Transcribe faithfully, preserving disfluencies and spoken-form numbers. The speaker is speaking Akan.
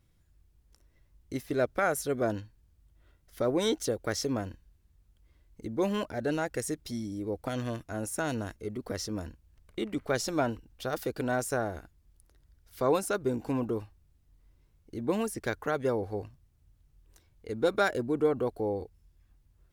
Ifila pass reba no, fa w'enyi kyerɛ Kwahyeman. Ibohu adan akɛse pii wɔ kwan ho ansa na edu Kwahyeman. Idu Kwahyeman traffic no ase a, fa wo nsa benkum do. Ibohu sikakorabea wɔ hɔ. Ɛbɛba Ebodɔ dɔkɔɔ.